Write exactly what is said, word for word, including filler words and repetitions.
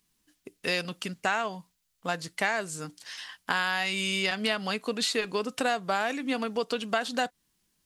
é, no quintal lá de casa. Aí a minha mãe, quando chegou do trabalho, minha mãe botou debaixo da